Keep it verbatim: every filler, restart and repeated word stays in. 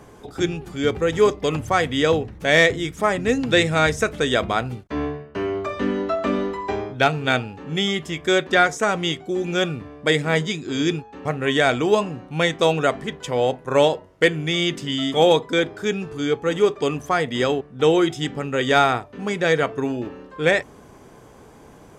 ขึ้นเพื่อประโยชน์ตนฝ่ายเดียวแต่อีกฝ่ายหนึ่งได้หายสัตยาบันดังนั้นหนี้ที่เกิดจากสามีกู้เงินไปให้หญิงอื่นภรรยาหลวงไม่ต้องรับผิดชอบเพราะเป็นหนี้ที่ก่อเกิดขึ้นเพื่อประโยชน์ตนฝ่ายเดียวโดยที่ภรรยาไม่ได้รับรู้และ